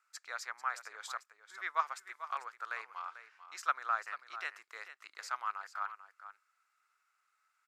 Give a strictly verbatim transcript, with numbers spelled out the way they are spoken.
keski-Aasian maista, joissa hyvin vahvasti aluetta leimaa islamilainen identiteetti ja samaan aikaan